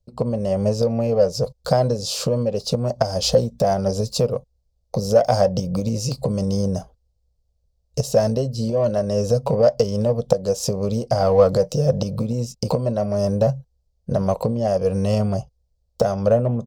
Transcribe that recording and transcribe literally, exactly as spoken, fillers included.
ikumi n'emwe z'omwebazyo kandi zishumire kimwe aha shaaha itaano z'ekiro kuza aha digurizi ikumi n'ina. Esande egi yoona neeza kuba eine obutagasi buri ahagati ya digurizi ikumi na mwenda na makumi abiri n'emwe. Tambura n'omu